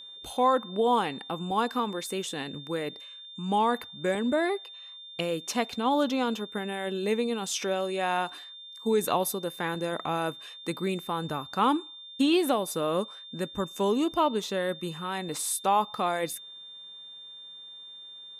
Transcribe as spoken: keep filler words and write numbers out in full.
part one of my conversation with Mark Bernberg, a technology entrepreneur living in Australia, who is also the founder of the green fund dot com. He is also the portfolio publisher behind the Stock Cards.